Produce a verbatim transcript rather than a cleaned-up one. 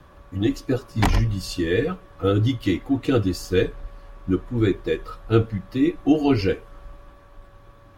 Une expertise judiciaire a indiqué qu'aucun décès ne pouvait être imputé au rejet.